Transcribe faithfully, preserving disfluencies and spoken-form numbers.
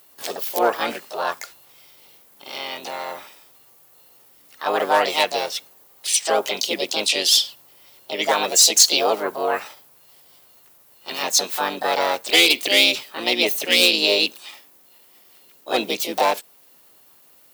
for the four hundred block. And uh, I would have already had the stroke in cubic inches, maybe gone with a sixty overbore, and had some fun. But uh, three eighty-three or maybe a three eighty-eight wouldn't be too bad.